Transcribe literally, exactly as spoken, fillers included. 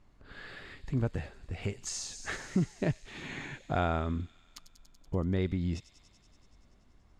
Think about the, the hits. um, or maybe you,